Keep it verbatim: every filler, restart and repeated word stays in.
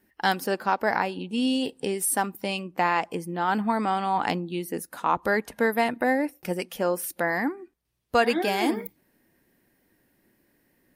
Um, so the copper I U D is something that is non-hormonal and uses copper to prevent birth because it kills sperm. But again,